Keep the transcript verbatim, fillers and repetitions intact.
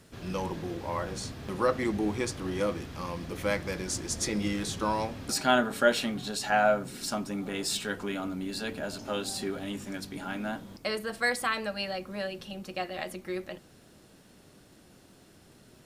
notable artists. The reputable history of it, um, the fact that it's, it's ten years strong. It's kind of refreshing to just have something based strictly on the music as opposed to anything that's behind that. It was the first time that we like really came together as a group and